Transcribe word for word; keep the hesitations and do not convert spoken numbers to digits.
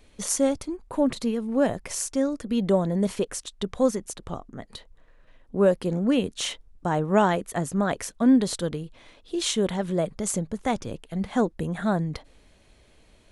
a certain quantity of work still to be done in the fixed deposits department, work in which, by rights as Mike's understudy, he should have lent a sympathetic and helping hand.